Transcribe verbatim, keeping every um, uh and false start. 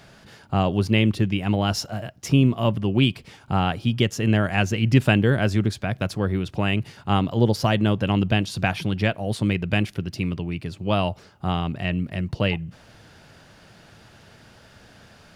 Uh, was named to the M L S uh, Team of the Week. Uh, he gets in there as a defender, as you would expect. That's where he was playing. Um, a little side note that on the bench, Sebastian Lletget also made the bench for the Team of the Week as well, um, and and played